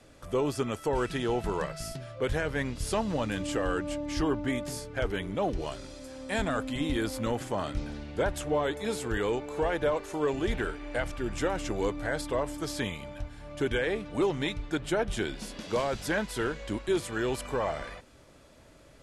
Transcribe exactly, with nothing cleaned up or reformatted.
those in authority over us. But having someone in charge sure beats having no one. Anarchy is no fun. That's why Israel cried out for a leader after Joshua passed off the scene. Today, we'll meet the judges, God's answer to Israel's cry.